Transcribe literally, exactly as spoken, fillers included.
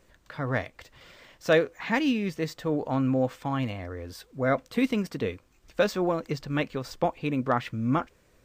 Correct. So how do you use this tool on more fine areas? Well, two things to do. First of all is to make your spot healing brush much